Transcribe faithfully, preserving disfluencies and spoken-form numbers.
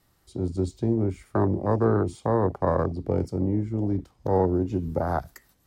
It is distinguished from other sauropods by its unusually tall, rigid back.